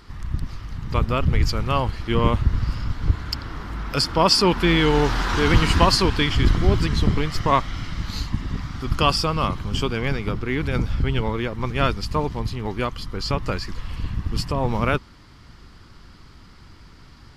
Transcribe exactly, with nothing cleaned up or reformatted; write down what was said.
tā darbnīca vai nav, jo es pasūtīju, ja viņš pasūtīja šīs podziņas un principā tad kā sanāk, man šodien vienīgā brīvdiena, viņa vēl jā, man jāiznes telefons, viņa vēl jāpaspēj sataisīt. Uz tālumā redz.